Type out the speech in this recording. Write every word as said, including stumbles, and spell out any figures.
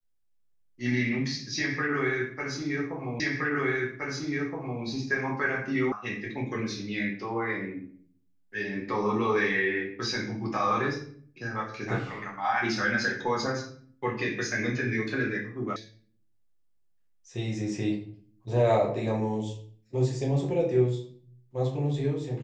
Y Linux siempre lo he percibido como, siempre lo he percibido como un sistema operativo, gente con conocimiento en, en todo lo de, pues en computadores, que, que saben programar y saben hacer cosas, porque pues tengo entendido que les dejan jugar. Sí, sí, sí. O sea, digamos, los sistemas operativos más conocidos siempre